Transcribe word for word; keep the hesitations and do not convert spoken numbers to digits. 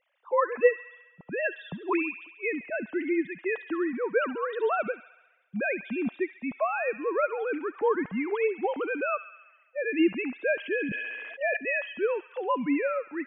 This week in country music history, November eleventh, nineteen sixty-five, Loretta Lynn recorded You Ain't Woman Enough at an evening session at Nashville, Columbia.